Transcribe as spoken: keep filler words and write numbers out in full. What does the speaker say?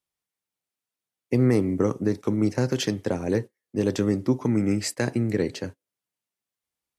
È membro del Comitato centrale della Gioventù Comunista in Grecia.